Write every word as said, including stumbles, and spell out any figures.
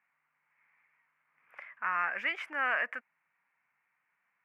А женщина это